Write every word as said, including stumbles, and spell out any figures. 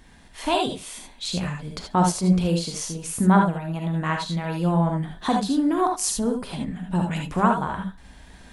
Faith, she added, ostentatiously smothering an imaginary yawn, had you not spoken about my brother?